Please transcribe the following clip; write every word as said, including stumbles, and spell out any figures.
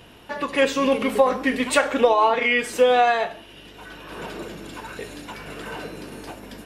Detto che sono più forti di Chuck Norris.